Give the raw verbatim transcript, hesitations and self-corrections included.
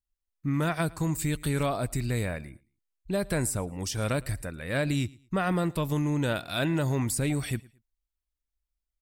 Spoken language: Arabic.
معكم في قراءة الليالي. لا تنسوا مشاركة الليالي مع من تظنون أنهم سيحب